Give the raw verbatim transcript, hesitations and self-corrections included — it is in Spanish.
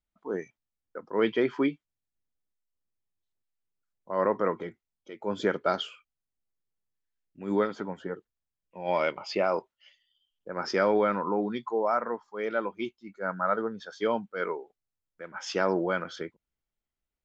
pues yo aproveché y fui. Ahora, pero qué, qué conciertazo. Muy bueno ese concierto. No, demasiado. Demasiado bueno. Lo único barro fue la logística, mala organización, pero demasiado bueno ese.